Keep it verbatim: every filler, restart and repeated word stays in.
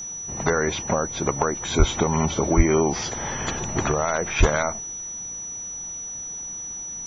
various parts of the brake systems, the wheels, the drive shaft,